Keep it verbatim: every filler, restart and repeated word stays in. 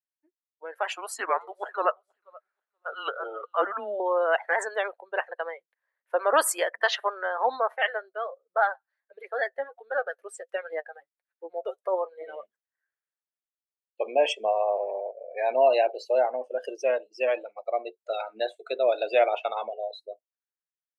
ما ينفعش روسيا يبقى عندهم واحنا لا. قالوا له احنا لازم نعمل قنبله احنا كمان. فلما روسيا اكتشفوا ان هم فعلا بقى امريكا بدات تعمل قنبله، بقت روسيا بتعمل هي كمان، والموضوع اتطور من هنا بقى. طب ماشي، ما يعني هو يعني بس هو يعني هو في الاخر زعل زعل لما اترمت على الناس وكده، ولا زعل عشان عملها اصلا؟